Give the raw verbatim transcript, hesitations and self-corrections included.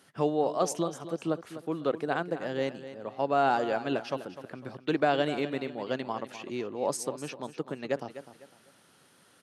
هو اصلا حاطط لك في فولدر كده عندك اغاني، يروح هو بقى يعمل لك شافل، فكان بيحط لي بقى اغاني امينيم واغاني ما اعرفش ايه، اللي هو اصلا مش منطقي ان جت على